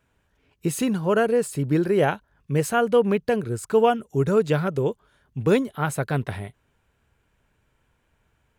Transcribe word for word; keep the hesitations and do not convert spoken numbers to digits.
ᱤᱥᱤᱱ ᱦᱚᱨᱟ ᱨᱮ ᱥᱤᱵᱤᱞ ᱨᱮᱭᱟᱜ ᱢᱮᱥᱟᱞ ᱫᱚ ᱢᱤᱫᱴᱟᱝ ᱨᱟᱹᱥᱠᱟᱹᱣᱟᱱ ᱩᱰᱷᱟᱹᱣ ᱡᱟᱦᱟᱸ ᱫᱚ ᱵᱟᱹᱧ ᱟᱸᱥ ᱟᱠᱟᱱ ᱛᱟᱦᱮᱸ ᱾